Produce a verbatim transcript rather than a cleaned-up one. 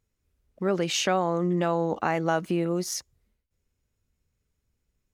really shown no I love yous.